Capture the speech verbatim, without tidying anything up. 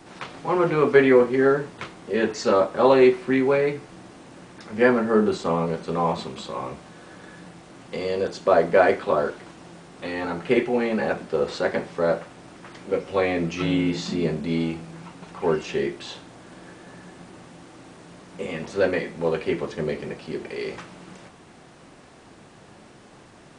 I'm going to do a video here. It's uh, L A Freeway. If you haven't heard the song, it's an awesome song. And it's by Guy Clark. And I'm capoing at the second fret, but playing G, C, and D chord shapes. And so that may, well, the capo's going to make in the key of A.